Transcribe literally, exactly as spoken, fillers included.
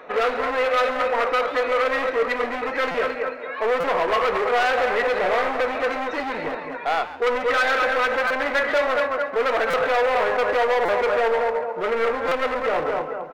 एक आदमी पांच सात स्टेप लगा लिया, चौथी मंजिल पे चढ़ गया और वो जो हवा का झोंका आया तो मेरे धड़ाम कभी कभी नीचे गिर गया। वो नीचे आया तो पांच मिनट नहीं बैठता। बोले भाई साहब क्या हुआ, भाई साहब क्या हुआ, भाई साहब क्या हुआ। बोले मेरे को क्या मालूम क्या हुआ।